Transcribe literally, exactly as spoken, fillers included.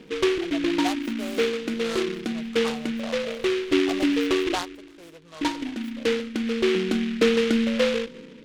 And then the next day, you're meeting with clients all day. And then you switch back to creative mode the next day.